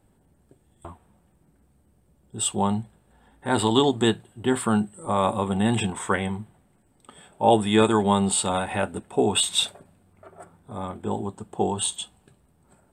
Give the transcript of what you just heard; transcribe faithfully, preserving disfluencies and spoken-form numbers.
This one has a little bit different uh, of an engine frame. All the other ones uh, had the posts, uh, built with the posts.